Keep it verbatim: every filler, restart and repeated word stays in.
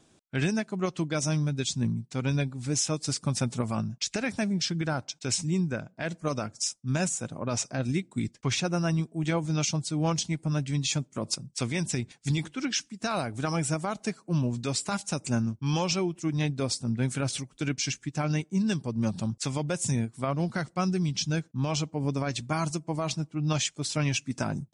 Rynek obrotu gazami medycznymi to rynek wysoce skoncentrowany. Czterech największych graczy, to jest Linde, Air Products, Messer oraz Air Liquide, posiada na nim udział wynoszący łącznie ponad dziewięćdziesiąt procent. Co więcej, w niektórych szpitalach w ramach zawartych umów dostawca tlenu może utrudniać dostęp do infrastruktury przyszpitalnej innym podmiotom, co w obecnych warunkach pandemicznych może powodować bardzo poważne trudności po stronie szpitali.